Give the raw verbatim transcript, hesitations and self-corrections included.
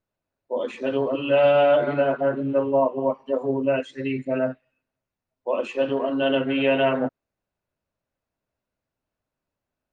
وأشهد أن لا إله إلا الله وحده لا شريك له، وأشهد أن نبينا محمد